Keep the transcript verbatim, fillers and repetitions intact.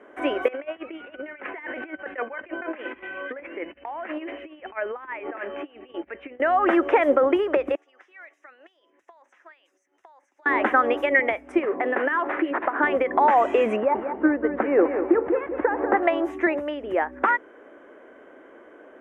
See, they may be ignorant savages, but they're working for me. Listen, all you see are lies on T V, but you know you can believe it if you hear it from me. False claims, false flags on the internet too, and the mouthpiece behind it all is Yes Through the Jew. You can't trust the mainstream media.